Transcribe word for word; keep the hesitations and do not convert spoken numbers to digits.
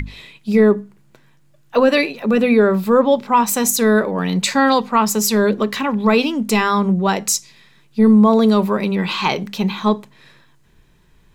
You're Whether whether you're a verbal processor or an internal processor, like kind of writing down what you're mulling over in your head can help